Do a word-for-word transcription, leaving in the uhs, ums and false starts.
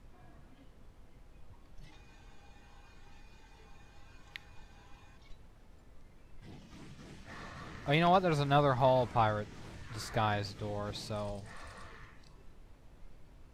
Oh, you know what? There's another Hall Pirate disguise door, so